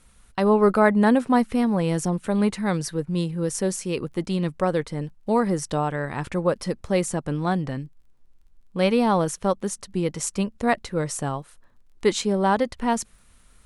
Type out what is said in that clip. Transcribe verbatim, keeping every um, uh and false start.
I will regard none of my family as on friendly terms with me who associate with the Dean of Brotherton or his daughter after what took place up in London." Lady Alice felt this to be a distinct threat to herself, but she allowed it to pass